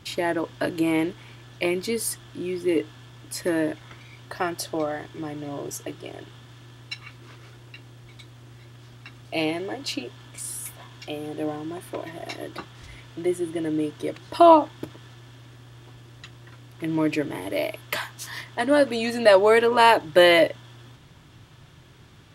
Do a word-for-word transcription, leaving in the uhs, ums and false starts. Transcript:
shadow again and just use it to contour my nose again. And my cheeks. And around my forehead. This is going to make it pop. And more dramatic. I know I've been using that word a lot, but